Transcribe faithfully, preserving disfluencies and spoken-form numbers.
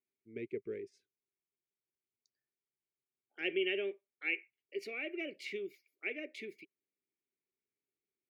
make a brace? I mean, I don't, I, so I've got a two, I got two feet.